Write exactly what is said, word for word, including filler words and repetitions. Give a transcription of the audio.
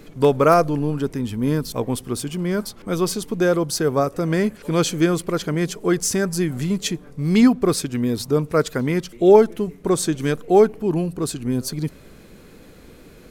dobrado o número de atendimentos, alguns procedimentos, mas vocês puderam observar também que nós tivemos praticamente oitocentos e vinte mil procedimentos, dando praticamente oito procedimentos, oito por um procedimento significativo.